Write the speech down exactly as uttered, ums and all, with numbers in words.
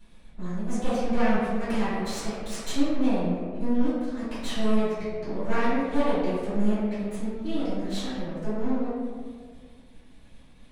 While he was getting down from the carriage steps, two men, who looked like a tray of people, ran hurriedly from the entrance and hid in the shadow of the wall.